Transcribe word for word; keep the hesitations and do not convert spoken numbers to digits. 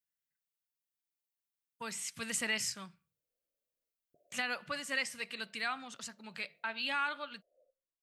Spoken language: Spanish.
Pues puede ser eso. Claro, puede ser eso de que lo tirábamos, o sea, como que había algo,